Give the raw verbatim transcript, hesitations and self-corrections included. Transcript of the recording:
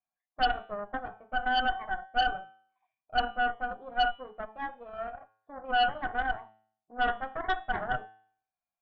sobre todo con este tema de los aranceles. Entonces, y resulta que ayer subieron la nada, no sé cómo está hoy,